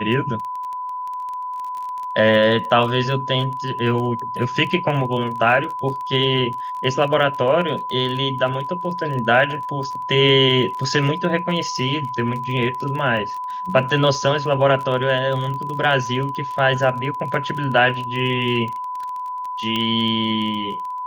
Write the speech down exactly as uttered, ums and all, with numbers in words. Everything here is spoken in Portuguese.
período, é, talvez eu tente, eu, eu fique como voluntário, porque esse laboratório, ele dá muita oportunidade por ter, por ser muito reconhecido, ter muito dinheiro e tudo mais. Para ter noção, esse laboratório é o único do Brasil que faz a biocompatibilidade de, de